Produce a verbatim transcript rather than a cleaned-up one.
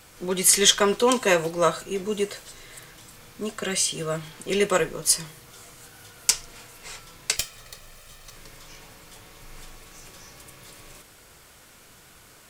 будет слишком тонкая в углах и будет некрасиво или порвется.